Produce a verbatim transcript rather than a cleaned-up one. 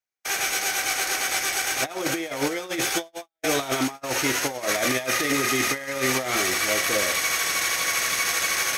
That would be a really slow idle on a Model T Ford. I mean, that thing would be barely running. That's it.